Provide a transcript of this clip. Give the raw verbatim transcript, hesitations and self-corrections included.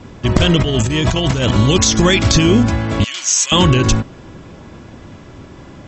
Dependable vehicle that looks great too? You found it.